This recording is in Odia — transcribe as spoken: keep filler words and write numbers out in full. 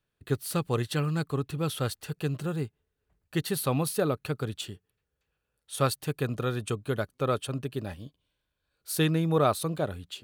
ଚିକିତ୍ସା ପରିଚାଳନା କରୁଥିବା ସ୍ୱାସ୍ଥ୍ୟ କେନ୍ଦ୍ରରେ କିଛି ସମସ୍ୟା ଲକ୍ଷ୍ୟ କରିଛି। ସ୍ୱାସ୍ଥ୍ୟ କେନ୍ଦ୍ରରେ ଯୋଗ୍ୟ ଡାକ୍ତର ଅଛନ୍ତି କି ନାହିଁ, ସେ ନେଇ ମୋର ଆଶଙ୍କା ରହିଛି।